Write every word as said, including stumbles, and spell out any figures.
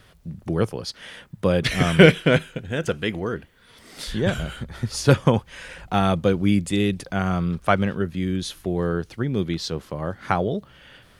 worthless. But um, that's a big word. Yeah. So, uh, but we did um, five minute reviews for three movies so far. Howl,